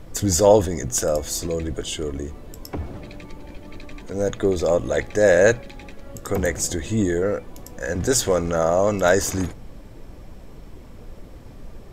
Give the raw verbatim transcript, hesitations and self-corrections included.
It's resolving itself slowly but surely. And that goes out like that, connects to here, and this one now nicely